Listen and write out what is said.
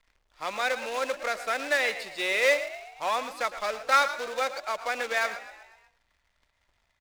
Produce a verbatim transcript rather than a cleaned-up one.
हमर मोन प्रसन्न अछि जे हम सफलतापूर्वक अपन व्यवसाय